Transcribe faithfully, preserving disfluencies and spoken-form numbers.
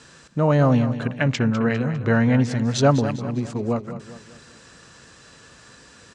No alien could enter Nareda bearing anything resembling a lethal weapon.